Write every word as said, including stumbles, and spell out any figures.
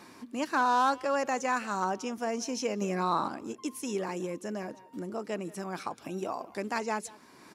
你好，各位大家好，静芬，谢谢你哦，也一直以来也真的能够跟你成为好朋友，跟大家